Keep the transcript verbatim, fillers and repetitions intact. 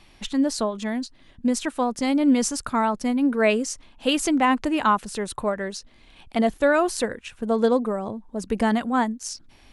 and the soldiers, Mister Fulton and Missus Carleton and Grace hastened back to the officers' quarters, and a thorough search for the little girl was begun at once.